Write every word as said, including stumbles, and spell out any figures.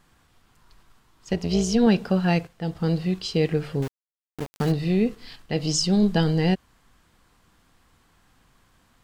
Cette vision est correcte d'un point de vue qui est le vôtre. D'un point de vue, la vision d'un être